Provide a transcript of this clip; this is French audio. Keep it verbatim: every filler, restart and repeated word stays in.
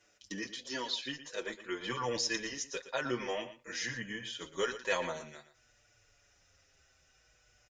Il étudie ensuite avec le violoncelliste allemand Julius Goltermann.